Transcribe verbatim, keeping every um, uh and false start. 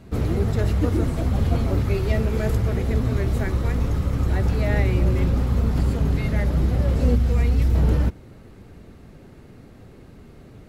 Muchas cosas, porque ya nomás, por ejemplo, en San Juan, había en el curso que era el quinto año.